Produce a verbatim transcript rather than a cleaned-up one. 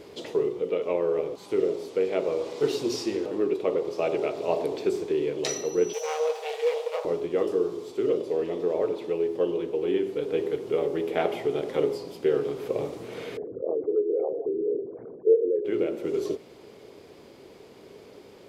It's true. Our uh, students, they have a, they're sincere. We were just talking about this idea about authenticity and like originality. Or the younger students or younger artists really firmly believe that they could uh, recapture that kind of spirit of uh, originality, and, and they do that through this.